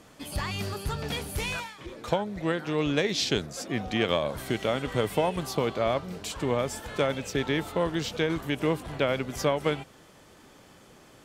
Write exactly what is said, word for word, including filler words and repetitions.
Congratulations, Indira, für deine Performance heute Abend. Du hast deine C D vorgestellt, wir durften deine bezaubern.